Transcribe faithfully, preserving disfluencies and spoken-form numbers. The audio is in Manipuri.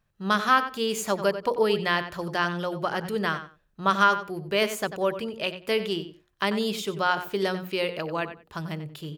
ꯃꯍꯥꯛꯀꯤ ꯁꯧꯒꯠꯄ ꯑꯣꯏꯅ ꯊꯧꯗꯥꯡ ꯂꯧꯕ ꯑꯗꯨꯅ ꯃꯍꯥꯛꯄꯨ ꯕꯦꯁꯠ ꯁꯄꯣꯔꯇꯤꯡ ꯑꯦꯛꯇꯔꯒꯤ ꯑꯅꯤꯁꯨꯕ ꯐꯤꯜꯝꯐꯦꯌꯔ ꯑꯦꯋꯥꯔꯗ ꯐꯪꯍꯟꯈꯤ꯫